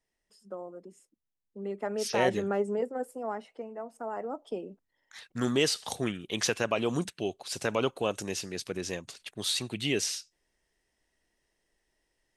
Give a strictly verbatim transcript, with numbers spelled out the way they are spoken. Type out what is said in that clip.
dólares. Meio que a metade, Sério? mas mesmo assim eu acho que ainda é um salário ok. No mês ruim, em que você trabalhou muito pouco, você trabalhou quanto nesse mês, por exemplo? Tipo uns cinco dias?